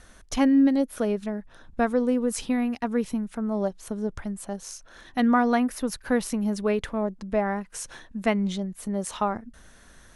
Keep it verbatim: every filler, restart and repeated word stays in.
Ten minutes later, Beverly was hearing everything from the lips of the princess, and Marlanx was cursing his way toward the barracks, vengeance in his heart.